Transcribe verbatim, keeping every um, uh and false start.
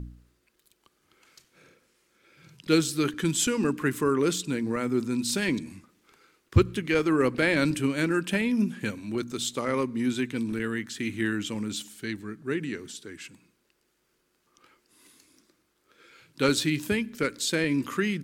Does the consumer prefer listening rather than sing? Put together a band to entertain him with the style of music and lyrics he hears on his favorite radio station. Does he think that saying creeds